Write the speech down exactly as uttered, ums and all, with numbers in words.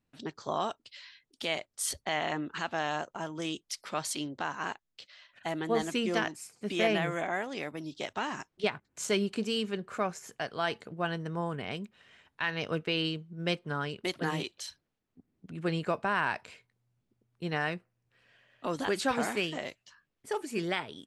o'clock, get um, have a, a late crossing back. Um, and well, then see, you'll that's the be thing. An hour earlier when you get back. Yeah. So you could even cross at like one in the morning and it would be midnight. Midnight. When you, when you got back, you know. Oh, that's Which obviously, perfect. It's obviously late,